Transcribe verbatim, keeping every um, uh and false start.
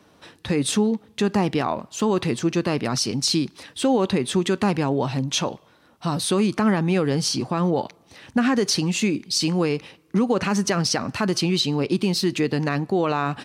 腿粗就代表说我腿粗就代表嫌弃，说我腿粗就代表我很丑，好，所以当然没有人喜欢我。那他的情绪行为，如果他是这样想，他的情绪行为一定是觉得难过啦，